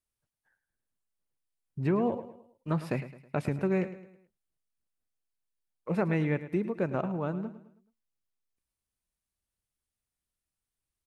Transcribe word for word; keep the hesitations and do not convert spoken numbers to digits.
Yo no sé, o sea, siento que, o sea, me divertí porque andaba jugando.